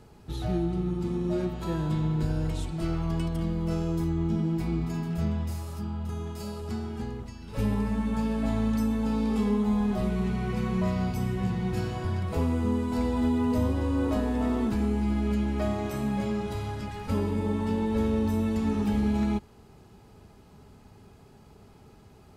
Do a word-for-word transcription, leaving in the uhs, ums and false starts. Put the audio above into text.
who have done us wrong.